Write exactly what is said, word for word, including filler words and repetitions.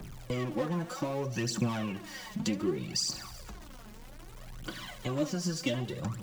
And we're going to call this one degrees. And what this is going to do